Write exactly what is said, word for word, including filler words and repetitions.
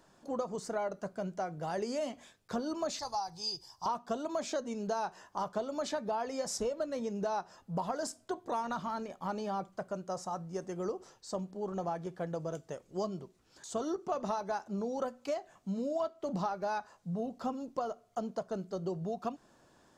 ಕೂಡ ಉಸಿರಾಡ್ತಕ್ಕಂಥ ಗಾಳಿಯೇ ಕಲ್ಮಶವಾಗಿ ಆ ಕಲ್ಮಶದಿಂದ ಆ ಕಲ್ಮಶ ಗಾಳಿಯ ಸೇವನೆಯಿಂದ ಬಹಳಷ್ಟು ಪ್ರಾಣಹಾನಿ ಹಾನಿ ಆಗ್ತಕ್ಕಂಥ ಸಾಧ್ಯತೆಗಳು ಸಂಪೂರ್ಣವಾಗಿ ಕಂಡುಬರುತ್ತೆ. ಒಂದು ಸ್ವಲ್ಪ ಭಾಗ ನೂರಕ್ಕೆ ಮೂವತ್ತು ಭಾಗ ಭೂಕಂಪ ಅಂತಕ್ಕಂಥದ್ದು ಭೂಕಂಪ